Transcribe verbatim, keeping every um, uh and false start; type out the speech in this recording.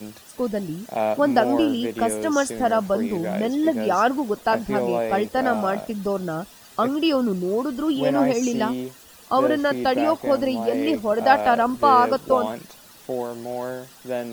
ದಲ್ಲಿ ಒಂದ್ ಅಂಗಡಿಲಿ ಕಸ್ಟಮರ್ಸ್ ತರ ಬಂದು ಮೆಲ್ಲಗ್ ಯಾರಿಗೂ ಗೊತ್ತಾಗ್ದ ಹಾಗೆ ಕಳ್ತನ ಮಾಡ್ತಿದ್ದೋರ್ನ ಅಂಗಡಿಯವನು ನೋಡಿದ್ರು ಏನು ಹೇಳಿಲ್ಲ. ಅವ್ರನ್ನ ತಡಿಯೋಕ್ ಹೋದ್ರೆ ಎಲ್ಲಿ ಹೊಡೆದಾಟ ರಂಪ ಆಗತ್ತೋ ಅಂತ